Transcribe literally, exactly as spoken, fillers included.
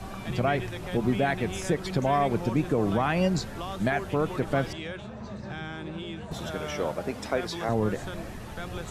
tonight. We'll be back at six tomorrow with D'Amico Ryans, Matt Burke, defense. This is going to show up. I think Titus Howard